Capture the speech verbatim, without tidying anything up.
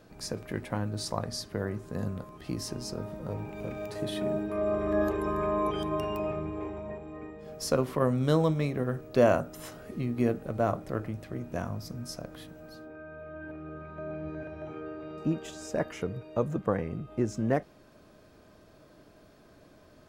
Except you're trying to slice very thin pieces of, of, of tissue. So for a millimeter depth, you get about thirty-three thousand sections. Each section of the brain is next